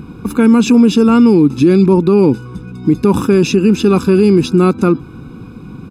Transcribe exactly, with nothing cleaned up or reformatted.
דווקא עם משהו משלנו, ג'יין בורדו, מתוך שירים של אחרים משנת